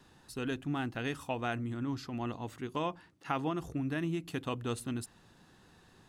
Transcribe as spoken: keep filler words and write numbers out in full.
ساله تو منطقه خاورمیانه و شمال آفریقا توان خوندن یک کتاب داستان